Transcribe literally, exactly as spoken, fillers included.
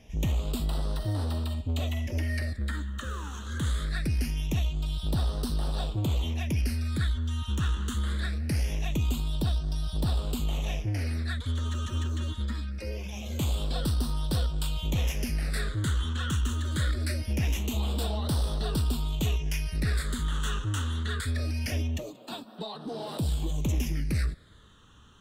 Bad boy.